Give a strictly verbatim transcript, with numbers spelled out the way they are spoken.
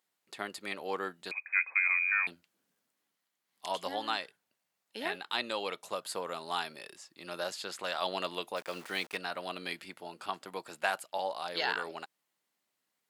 turned to me and ordered just all the whole night. Yeah. And I know what a club soda and lime is. You know, that's just like, I want to look like I'm drinking. I don't want to make people uncomfortable because that's all I yeah. order when I